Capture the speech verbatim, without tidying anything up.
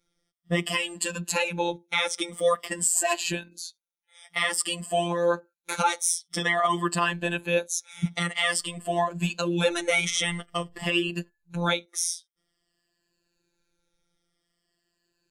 They came to the table asking for concessions, asking for cuts to their overtime benefits, and asking for the elimination of paid breaks.